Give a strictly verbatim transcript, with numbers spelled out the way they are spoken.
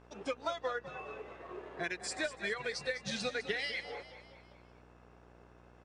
delivered, and it's still in the early stages of the game.